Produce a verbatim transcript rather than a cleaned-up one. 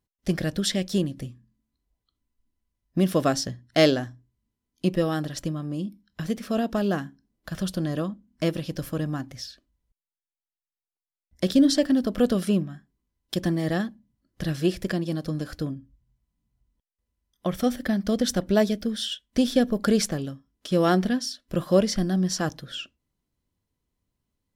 Την κρατούσε ακίνητη. «Μην φοβάσαι, έλα», είπε ο άνδρας στη μαμή, αυτή τη φορά απαλά, καθώς το νερό έβρεχε το φόρεμά της. Εκείνος έκανε το πρώτο βήμα και τα νερά τραβήχτηκαν για να τον δεχτούν. Ορθώθηκαν τότε στα πλάγια τους τείχη από κρίσταλο και ο άνδρας προχώρησε ανάμεσά τους.